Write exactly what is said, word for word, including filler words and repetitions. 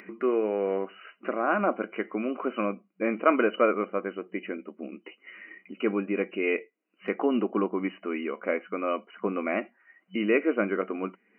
molto strana, perché comunque sono entrambe le squadre sono state sotto i cento punti, il che vuol dire che secondo quello che ho visto io, ok, secondo, secondo me i Lakers hanno giocato molto